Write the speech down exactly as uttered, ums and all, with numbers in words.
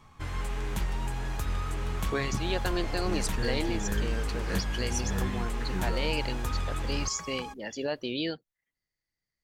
Pues sí, yo también tengo mis playlists, que otras playlists como de música alegre, música triste, y así las divido.